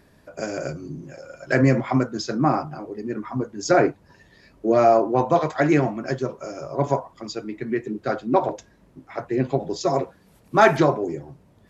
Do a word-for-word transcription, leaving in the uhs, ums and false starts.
الأمير محمد بن سلمان أو الأمير محمد بن زايد، والضغط عليهم من أجل رفع خلينا نسميه كمية إنتاج النفط حتى ينخفض السعر، ما تجابوا وياهم.